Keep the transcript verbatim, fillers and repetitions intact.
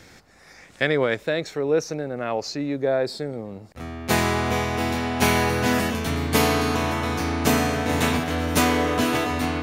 Anyway, thanks for listening, and I will see you guys soon.